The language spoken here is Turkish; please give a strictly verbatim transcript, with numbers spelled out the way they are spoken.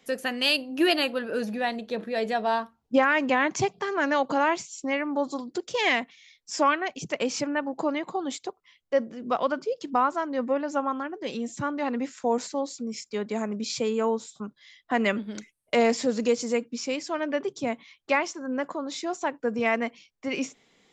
Yoksa neye güvenerek böyle bir özgüvenlik yapıyor acaba? Ya gerçekten hani o kadar sinirim bozuldu ki. Sonra işte eşimle bu konuyu konuştuk. De- O da diyor ki bazen diyor böyle zamanlarda diyor insan diyor hani bir force olsun istiyor diyor. Hani bir şey olsun. Hani Hı hı. e, sözü geçecek bir şey. Sonra dedi ki gerçekten ne konuşuyorsak dedi yani dir- is-